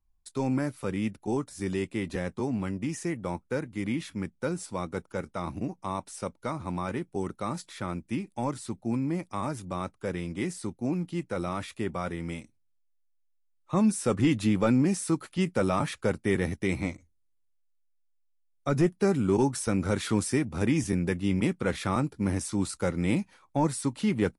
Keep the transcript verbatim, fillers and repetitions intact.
तो मैं फरीदकोट जिले के जैतो मंडी से डॉक्टर गिरीश मित्तल स्वागत करता हूं आप सबका हमारे पॉडकास्ट शांति और सुकून में। आज बात करेंगे सुकून की तलाश के बारे में। हम सभी जीवन में सुख की तलाश करते रहते हैं। अधिकतर लोग संघर्षों से भरी जिंदगी में प्रशांत महसूस करने और सुखी व्यक्ति